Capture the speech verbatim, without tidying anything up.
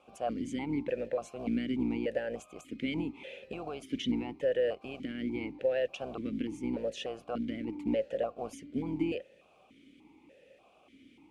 po celoj zemlji. Prema poslednjim merenjima jedanaest stepeni, jugoistočni vetar i dalje pojačan do brzinom od šest do devet metara u sekundi.